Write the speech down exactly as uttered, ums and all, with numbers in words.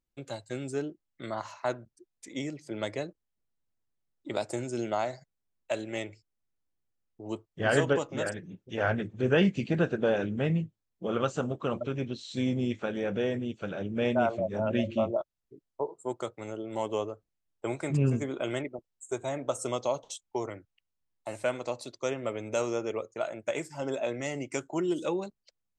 انت هتنزل مع حد تقيل في المجال، يبقى تنزل معاه ألماني يعني ب... وتظبط نفسك. يعني يعني بدايتي كده تبقى الماني، ولا مثلا ممكن ابتدي بالصيني فالياباني لا فالالماني لا لا لا لا فالامريكي؟ لا فوق- فوقك من الموضوع ده. انت ممكن تبتدي امم بالألماني بس، فاهم؟ بس ما تقعدش تقارن، يعني فاهم؟ ما تقعدش تقارن ما بين ده وده دلوقتي. لا، انت افهم الألماني ككل الأول،